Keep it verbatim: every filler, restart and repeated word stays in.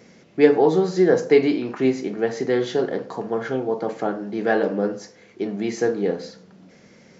We have also seen a steady increase in residential and commercial waterfront developments in recent years.